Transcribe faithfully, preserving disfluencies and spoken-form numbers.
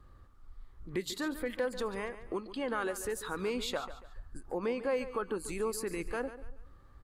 digital filters जो हैं उनकी एनालिसिस हमेशा ओमेगा इक्वल टू जीरो से लेकर